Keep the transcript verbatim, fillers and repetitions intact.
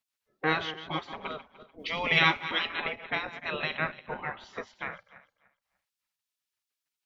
As possible, Julia finally passes the letter to her sister.